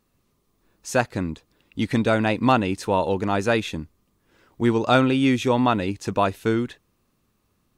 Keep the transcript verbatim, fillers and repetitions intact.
Second, you can donate money to our organisation. We will only use your money to buy food,